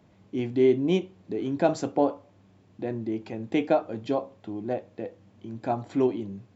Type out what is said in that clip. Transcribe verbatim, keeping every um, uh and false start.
if they need the income support then they can take up a job to let that income flow in